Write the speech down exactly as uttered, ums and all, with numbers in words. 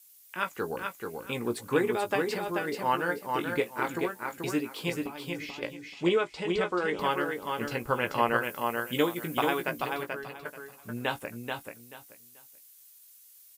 afterward. afterward. And what's great and what's about great that temporary, that temporary honor, honor that you get afterward, afterward is that it can't, that it can't shit. When you have ten temporary honor and ten permanent honor, honor, you know what you can buy with that temporary? Nothing. Nothing. Nothing.